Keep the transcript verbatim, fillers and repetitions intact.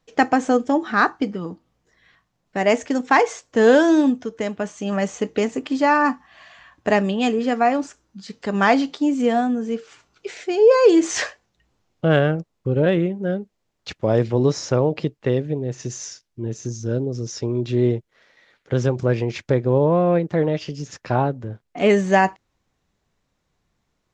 que tá passando tão rápido. Parece que não faz tanto tempo assim, mas você pensa que já, para mim, ali já vai uns de, mais de quinze anos e, e, e é isso. É, por aí, né? Tipo, a evolução que teve nesses, nesses anos, assim, de... Por exemplo, a gente pegou a internet de escada. Exato.